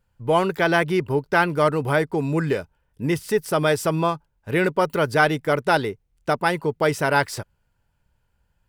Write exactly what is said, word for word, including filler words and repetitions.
बन्डका लागि भुक्तान गर्नुभएको मूल्य निश्चित समयसम्म ऋणपत्र जारीकर्ताले तपाईँको पैसा राख्छ।